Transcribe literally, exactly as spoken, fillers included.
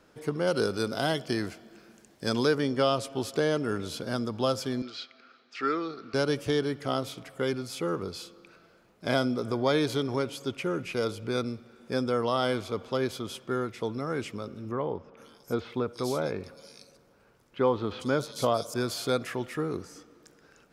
Committed and active in living gospel standards and the blessings through dedicated, consecrated service, and the ways in which the church has been in their lives a place of spiritual nourishment and growth has slipped away. Joseph Smith taught this central truth.